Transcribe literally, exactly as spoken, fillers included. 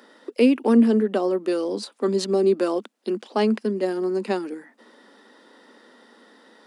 eight one hundred dollar bills from his money belt and planked them down on the counter.